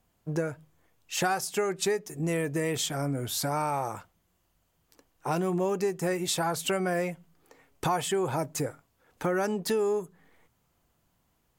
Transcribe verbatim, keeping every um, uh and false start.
शास्त्रोचित निर्देशानुसार अनुमोदित है शास्त्र में पशु हत्या, परंतु